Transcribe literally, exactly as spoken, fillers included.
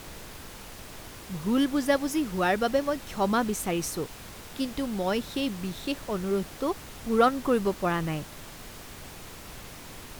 ভুল বুজাবুজি হোৱাৰ বাবে মই ক্ষমা বিচাৰিছোঁ, কিন্তু মই সেই বিশেষ অনুৰোধটো পূৰণ কৰিব পৰা নাই।